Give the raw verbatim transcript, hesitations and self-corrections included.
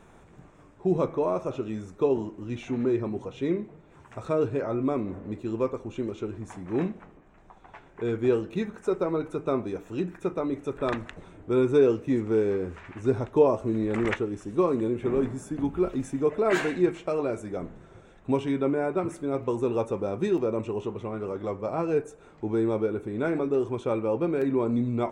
הוא הכוח אשר יזכור רישומי המוחשים, אחר העלמם מקרבת החושים אשר השיגום, וירכיב קצתם על קצתם ויפריד קצתם מקצתם, ולזה ירכיב, זה הכוח מעניינים אשר השיגו, עניינים שלא השיגו, השיגו כלל ואי אפשר להשיגם. כמו שידמה האדם, ספינת ברזל רצה באוויר, ואדם שראשו בשמיים ורגליו בארץ, ובאימה באלף עיניים על דרך משל, והרבה מאלו הנמנע